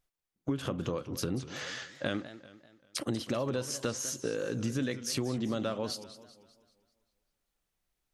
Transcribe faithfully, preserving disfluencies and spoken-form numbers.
ultra bedeutend sind. Ähm, und ich glaube, dass, dass äh, diese Lektion, die man daraus